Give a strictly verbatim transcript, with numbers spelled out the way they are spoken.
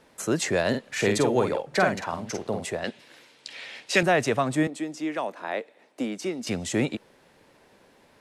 词权，谁就握有战场主动权。现在解放军军机绕台，抵近警巡。